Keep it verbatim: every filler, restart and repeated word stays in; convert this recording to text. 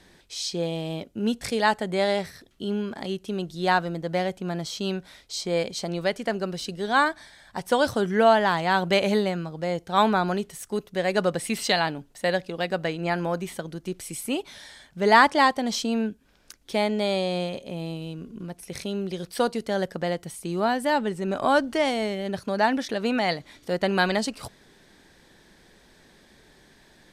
שמתחילת הדרך, אם הייתי מגיעה ומדברת עם אנשים ש, שאני עובדת איתם גם בשגרה, הצורך עוד לא עלה, היה הרבה אלם, הרבה טראומה, המון התעסקות ברגע בבסיס שלנו, בסדר? כאילו רגע בעניין מאוד הישרדותי בסיסי, ולאט לאט אנשים כן אה, אה, מצליחים לרצות יותר לקבל את הסיוע הזה, אבל זה מאוד, אה, אנחנו עדיין בשלבים האלה. זאת אומרת, אני מאמינה שככל...